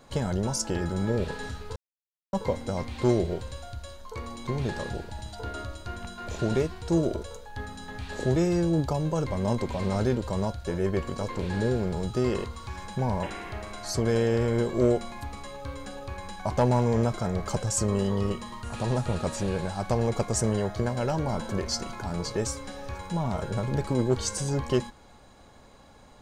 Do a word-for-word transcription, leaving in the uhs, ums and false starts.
件ありますけれども、中だと、どれだろう。これと、これを頑張ればなんとかなれるかなってレベルだと思うので、まあ、それを頭の中の片隅に、頭の中の片隅じゃない、頭の片隅に置きながら、まあ、プレイしていく感じです。まあ、なるべく動き続け